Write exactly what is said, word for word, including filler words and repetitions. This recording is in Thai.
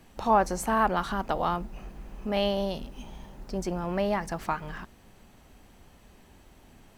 พอจะทราบแล้วค่ะแต่ว่าไม่จริงๆเราไม่อยากจะฟังค่ะ